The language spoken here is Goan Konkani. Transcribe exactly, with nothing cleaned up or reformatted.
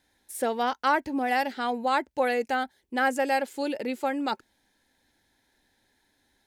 सवा आठ म्हळ्यार हांव वाट पळयतां ना जाल्यार फूल रिफंड माग